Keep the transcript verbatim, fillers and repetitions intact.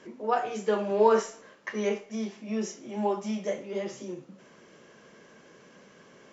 What is the most creative use emoji that you have seen?